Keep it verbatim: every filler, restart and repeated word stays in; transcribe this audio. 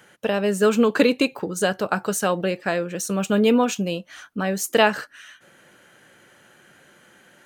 práve zožnú kritiku za to, ako sa obliekajú, že sú možno nemožní, majú strach.